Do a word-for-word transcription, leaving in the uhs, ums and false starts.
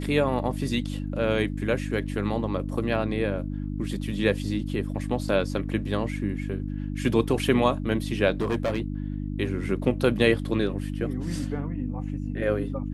écrit en, en physique. Euh, et puis là, je suis actuellement dans ma première année euh, où j'étudie la physique. Et franchement, ça, ça me plaît bien. Je suis, je, je suis de retour chez moi, même si j'ai adoré Paris. Et je, je compte bien y retourner dans le futur. Et oui, ben oui, la physique. Et oui.